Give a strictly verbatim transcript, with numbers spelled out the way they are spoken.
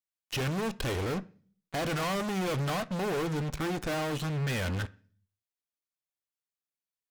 General Taylor had an army of not more than three thousand men.